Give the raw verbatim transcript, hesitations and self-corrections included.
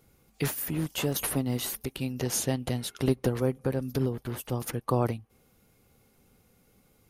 If you just finished speaking this sentence, click the red button below to stop recording.